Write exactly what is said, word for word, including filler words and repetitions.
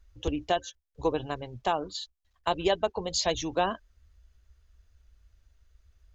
autoritats governamentals, aviat va començar a jugar